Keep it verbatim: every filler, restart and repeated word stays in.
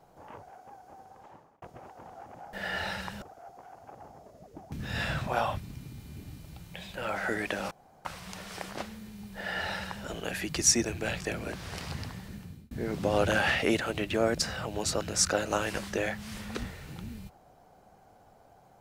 Well, I heard, uh, I don't know if you can see them back there, but we're about uh, eight hundred yards, almost on the skyline up there.